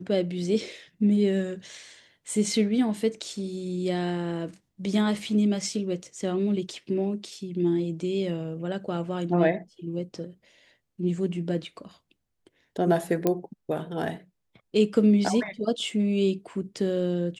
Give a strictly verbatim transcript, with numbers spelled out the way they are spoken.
peu abusé, mais euh, c'est celui en fait qui a bien affiné ma silhouette. C'est vraiment l'équipement qui m'a aidé, euh, voilà quoi, à avoir une meilleure Ouais, silhouette euh, au niveau du bas du corps. t'en as fait beaucoup, quoi. Ouais. Et comme Ah musique, ouais. toi, tu écoutes, euh,